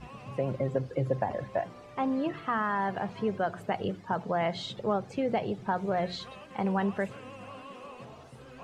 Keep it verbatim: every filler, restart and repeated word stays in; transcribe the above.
is a is a better fit. And you have a few books that you've published, well, two that you've published, and one for